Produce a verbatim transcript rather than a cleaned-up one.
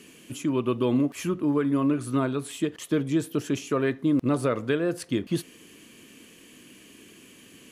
Wróciło do domu. Wśród uwolnionych znalazł się czterdziestosześcioletni Nazar Delecki.